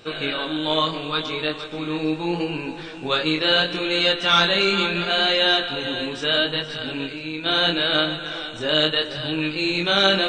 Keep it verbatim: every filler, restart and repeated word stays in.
ذكر الله وجلت قلوبهم وإذا تليت عليهم آياته زادتهم إيمانا زادتهم إيمانا